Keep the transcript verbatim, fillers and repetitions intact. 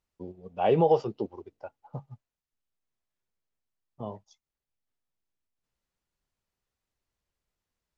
또 나이 먹어서는 또 모르겠다. 어,